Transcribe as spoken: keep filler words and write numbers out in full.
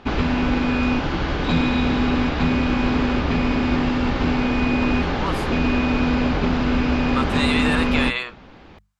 No tenía idea de que